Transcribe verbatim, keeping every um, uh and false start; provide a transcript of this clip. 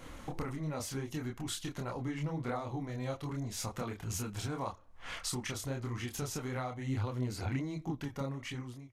První na světě vypustit na oběžnou dráhu miniaturní satelit ze dřeva. Současné družice se vyrábějí hlavně z hliníku, titanu či různých